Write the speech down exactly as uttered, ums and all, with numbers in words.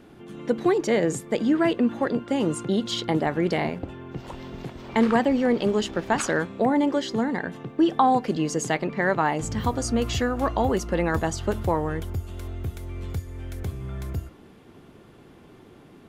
The point is that you write important things each and every day. And whether you're an English professor or an English learner, we all could use a second pair of eyes to help us make sure we're always putting our best foot forward.